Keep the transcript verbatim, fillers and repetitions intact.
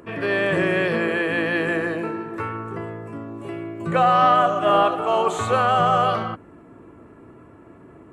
cada cosa